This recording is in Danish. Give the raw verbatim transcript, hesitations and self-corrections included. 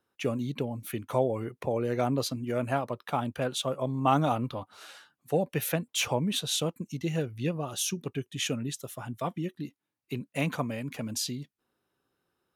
John Idorn, Finn Kouwerø, Poul Erik Andersen, Jørgen Herbert, Karin Palshøj og mange andre. Hvor befandt Tommy sig sådan i det her virvar af superdygtige journalister, for han var virkelig en anchorman, kan man sige.